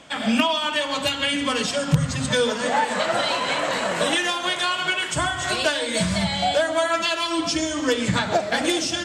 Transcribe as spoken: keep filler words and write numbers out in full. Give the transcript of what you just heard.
I have no idea what that means, but it sure preaches good. And you know, we got them in the church today. They're wearing that old jewelry, and you should